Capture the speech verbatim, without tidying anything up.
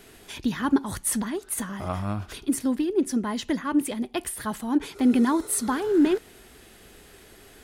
Die haben auch Zweizahl. Aha. In Slowenien zum Beispiel haben sie eine Extraform, wenn genau zwei Menschen...